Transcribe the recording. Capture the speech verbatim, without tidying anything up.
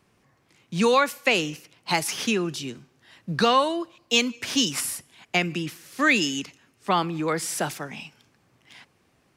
Your faith has healed you. Go in peace and be freed from your suffering.